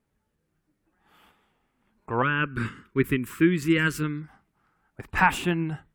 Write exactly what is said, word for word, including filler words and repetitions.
grab with enthusiasm, with passion,